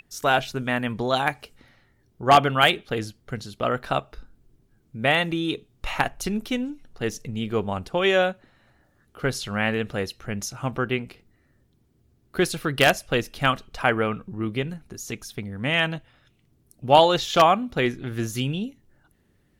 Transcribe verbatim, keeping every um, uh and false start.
slash The Man in Black. Robin Wright plays Princess Buttercup. Mandy Patinkin plays Inigo Montoya. Chris Sarandon plays Prince Humperdinck. Christopher Guest plays Count Tyrone Rugen, the Six-Finger Man. Wallace Shawn plays Vizzini.